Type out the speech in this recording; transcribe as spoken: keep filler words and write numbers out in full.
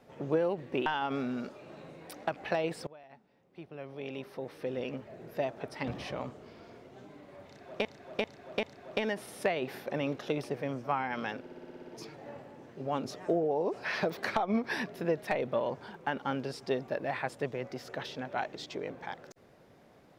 will be um, a place where people are really fulfilling their potential in, in, in a safe and inclusive environment. Once all have come to the table and understood that there has to be a discussion about its true impact.